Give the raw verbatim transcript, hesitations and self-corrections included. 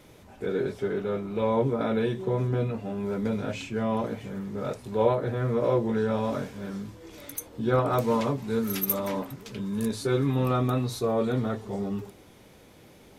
برئت إلى الله عليكم منهم ومن أشيائهم وأتباعهم وأوليائهم يا أبا عبد الله إني سلم لمن سالمكم